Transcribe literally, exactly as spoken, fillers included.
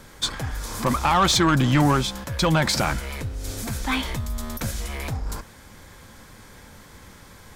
From our sewer to yours, till next time. Bye.